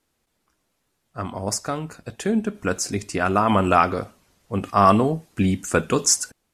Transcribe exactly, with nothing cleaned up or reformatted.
Am Ausgang ertönte plötzlich die Alarmanlage, und Arno blieb verdutzt